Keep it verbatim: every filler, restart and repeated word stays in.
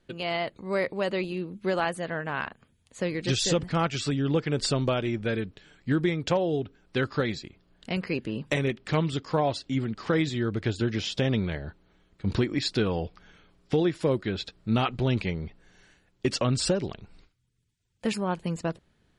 it, whether you realize it or not. So you're just, just subconsciously you're looking at somebody that it, you're being told they're crazy and creepy, and it comes across even crazier because they're just standing there, completely still, fully focused, not blinking. It's unsettling. There's a lot of things about